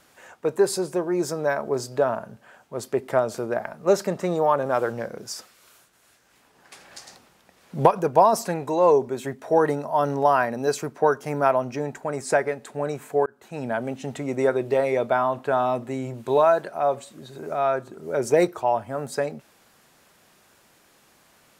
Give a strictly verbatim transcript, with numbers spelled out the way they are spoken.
But this is the reason that was done, was because of that. Let's continue on in other news. But the Boston Globe is reporting online, and this report came out on June twenty-second, twenty fourteen. I mentioned to you the other day about uh, the blood of, uh, as they call him, Saint